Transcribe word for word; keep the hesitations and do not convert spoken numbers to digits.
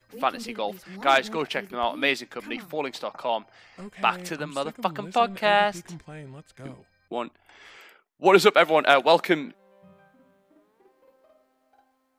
Fantasy Golf. Guys, go check them out. Amazing company, four links dot com. Okay, back to the I'm motherfucking podcast. Complain. Let's go. One. What is up, everyone? Uh, welcome.